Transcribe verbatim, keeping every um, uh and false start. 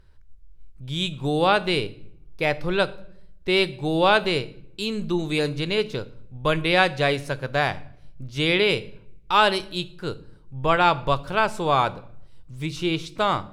गी गोवा दे कैथोलिक ते गोवा दे हिंदू व्यंजनें च बंडेआ जाई सकदा ऐ, जेह्‌ड़े हर इक बड़ा बक्खरा सोआद, विशेशतां